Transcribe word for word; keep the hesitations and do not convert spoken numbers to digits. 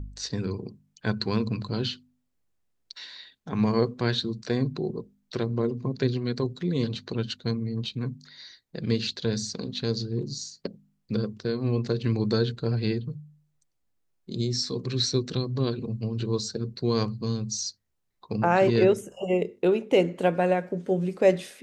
sendo atuando como caixa, a maior parte do tempo eu trabalho com atendimento ao cliente, praticamente, né? É meio estressante às vezes, dá até vontade de mudar de carreira. E sobre o seu trabalho, onde você atuava antes, como Ai, que eu, é? é, eu entendo, trabalhar com o público é, dif-